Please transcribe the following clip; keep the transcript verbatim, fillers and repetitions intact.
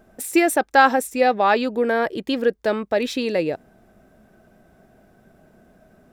अस्य सप्ताहस्य वायुगुण इतिवृत्तं परिशीलय।